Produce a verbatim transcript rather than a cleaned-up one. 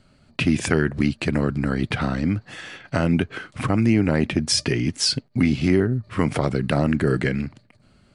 third week in Ordinary Time, and from the United States we hear from Father Don Gergen.